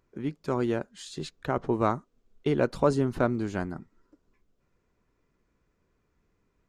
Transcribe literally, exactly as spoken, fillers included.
Victoria Shishkapova est la troisième femme de Jan.